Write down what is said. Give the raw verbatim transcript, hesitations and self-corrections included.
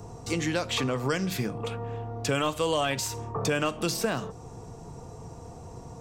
introduction of Renfield. Turn off the lights, turn up the sound.